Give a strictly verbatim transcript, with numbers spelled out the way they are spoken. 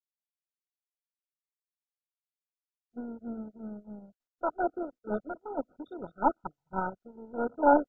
嗯嗯嗯嗯，那那这个那那其实也还好啊，就是说虽然